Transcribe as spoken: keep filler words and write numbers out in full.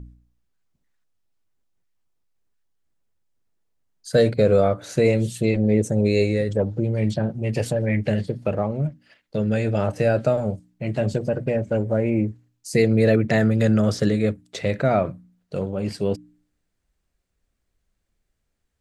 सही कह रहे हो आप। सेम सेम मेरे संग भी यही है। जब भी मैं इंटर्न मैं जैसे मैं इंटर्नशिप कर रहा हूँ, तो मैं वहां से आता हूँ इंटर्नशिप करके, तब भाई सेम मेरा भी टाइमिंग है नौ से लेके छः का। तो वही सुबह